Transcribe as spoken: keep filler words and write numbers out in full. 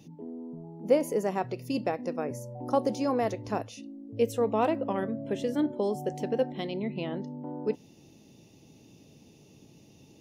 This is a haptic feedback device called the Geomagic Touch. Its robotic arm pushes and pulls the tip of the pen in your hand, which